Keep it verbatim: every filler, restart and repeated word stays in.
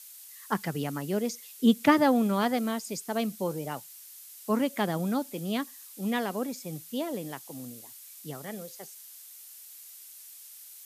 Acá había mayores y cada uno además estaba empoderado, porque cada uno tenía una labor esencial en la comunidad. Y ahora no es así.